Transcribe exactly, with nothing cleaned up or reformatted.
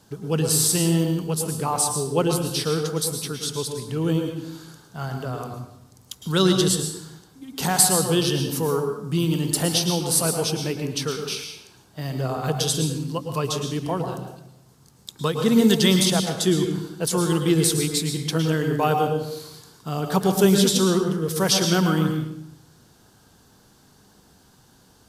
What is sin? What's the gospel? What is the church? What's the church supposed to be doing? And um, really just cast our vision for being an intentional discipleship-making church. And uh, I just invite you to be a part of that. But getting into James chapter two, that's where we're going to be this week, so you can turn there in your Bible. Uh, a couple things just to re- refresh your memory.